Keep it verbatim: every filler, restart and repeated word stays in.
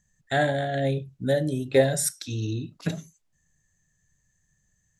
Ai, Nanigaski.